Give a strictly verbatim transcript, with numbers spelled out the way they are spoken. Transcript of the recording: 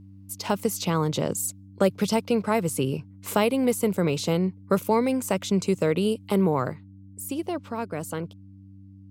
toughest challenges, like protecting privacy, fighting misinformation, reforming Section two thirty, and more. See their progress on